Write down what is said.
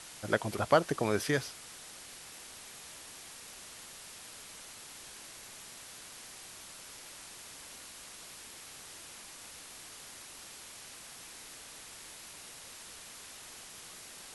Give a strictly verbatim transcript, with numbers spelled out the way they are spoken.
la contraparte, como decías.